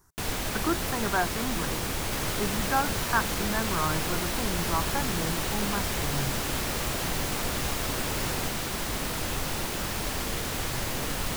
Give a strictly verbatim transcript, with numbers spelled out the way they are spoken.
The good thing about English is you don't have to memorize whether things are feminine or masculine.